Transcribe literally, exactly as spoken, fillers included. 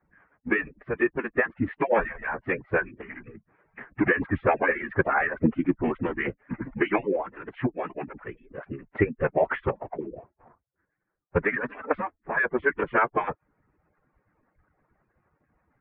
Men så det er på det danske historie, jeg har tænkt sådan, øh, du danske sommer, jeg elsker dig, og sådan kigge på sådan noget med, med jorden og naturen rundt omkring, og sådan ting, der vokser og gror. Og det og så har jeg forsøgt at sørge for